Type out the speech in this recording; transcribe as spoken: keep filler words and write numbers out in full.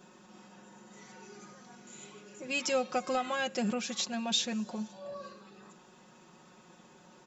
видео как ломают игрушечную машинку.